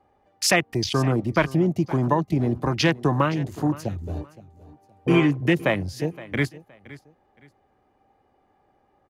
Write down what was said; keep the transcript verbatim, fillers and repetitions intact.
Sette sono i dipartimenti coinvolti nel progetto Mind Foods Hub. Il Defense, res-